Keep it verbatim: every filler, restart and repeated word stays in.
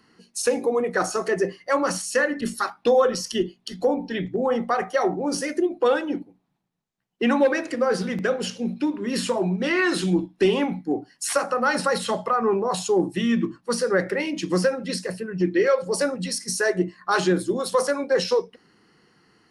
sem comunicação. Quer dizer, é uma série de fatores que, que contribuem para que alguns entrem em pânico. E no momento que nós lidamos com tudo isso ao mesmo tempo, Satanás vai soprar no nosso ouvido: você não é crente? Você não diz que é filho de Deus? Você não diz que segue a Jesus? Você não deixou